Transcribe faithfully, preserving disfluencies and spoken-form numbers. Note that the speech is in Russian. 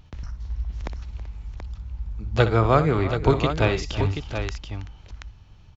Договаривай по-китайски.